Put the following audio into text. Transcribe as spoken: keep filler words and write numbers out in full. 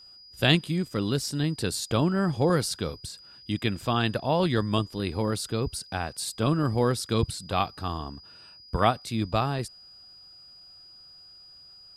Thank you for listening to Stoner Horoscopes. You can find all your monthly horoscopes at stoner horoscopes dot com. Brought to you by